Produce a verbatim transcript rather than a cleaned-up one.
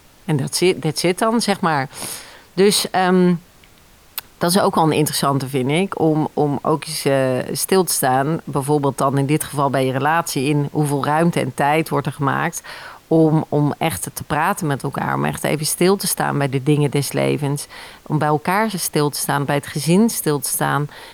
En dat zit, dat zit dan, zeg maar. Dus um, dat is ook wel een interessante, vind ik. Om, om ook eens uh, stil te staan. Bijvoorbeeld dan in dit geval bij je relatie. In hoeveel ruimte en tijd wordt er gemaakt. Om, om echt te praten met elkaar. Om echt even stil te staan bij de dingen des levens. Om bij elkaar stil te staan. Bij het gezin stil te staan.